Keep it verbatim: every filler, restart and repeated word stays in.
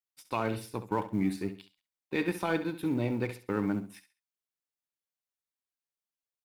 styles of rock music, they decided to name the experiment